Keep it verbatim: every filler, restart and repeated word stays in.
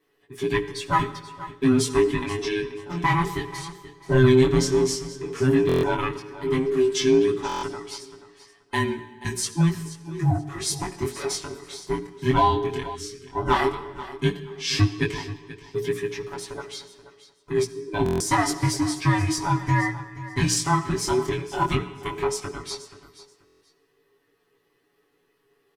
If you get this right, you will speak your energy on benefits, growing your business, improving your product, and then reaching your customers. And it's with your prospective customers that it all begins. Right? It should begin with your future customers. There's no SaaS business journeys out there. They start with something other than customers.